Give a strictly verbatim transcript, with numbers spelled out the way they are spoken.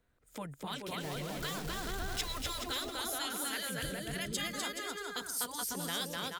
fit بال کھیلا افسوس